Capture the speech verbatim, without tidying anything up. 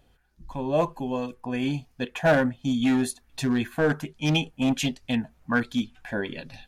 Colloquially, the term he used to refer to any ancient and murky period.